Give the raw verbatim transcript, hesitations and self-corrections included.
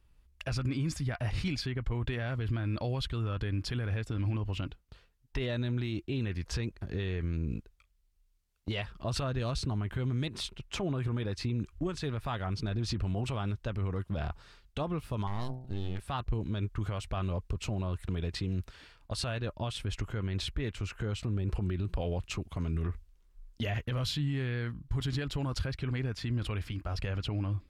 Altså den eneste, jeg er helt sikker på, det er, hvis man overskrider den tilladte hastighed med hundrede procent. Det er nemlig en af de ting. Øhm, ja, og så er det også, når man kører med mindst to hundrede kilometer i timen, uanset hvad fartgrænsen er. Det vil sige på motorvejene, der behøver du ikke være dobbelt for meget øh, fart på, men du kan også bare nå op på to hundrede kilometer i timen. Og så er det også, hvis du kører med en spirituskørsel med en promille på over to komma nul. Ja, jeg vil også sige øh, potentielt to hundrede og tres kilometer i timen. Jeg tror, det er fint bare at skære ved to hundrede.